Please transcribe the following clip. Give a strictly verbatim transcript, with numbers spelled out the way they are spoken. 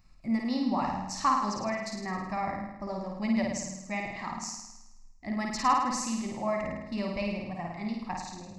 In the meanwhile, Top was ordered to mount guard below the windows of Granite House, and when Top received an order, he obeyed it without any questioning.